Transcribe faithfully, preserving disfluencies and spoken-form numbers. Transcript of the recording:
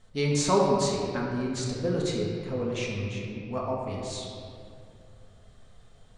The insolvency and the instability of the coalition regime were obvious.